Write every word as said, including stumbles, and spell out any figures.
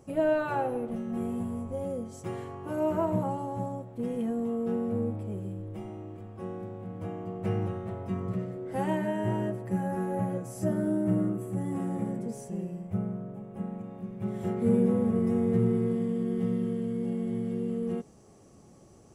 You're to me, this all be okay. I've got something to say. Ooh.